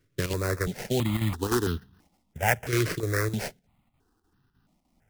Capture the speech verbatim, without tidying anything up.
Now imagine forty years later, that case remains